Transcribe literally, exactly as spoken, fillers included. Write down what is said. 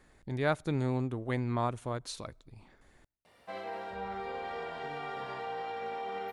In the afternoon, the wind modified slightly.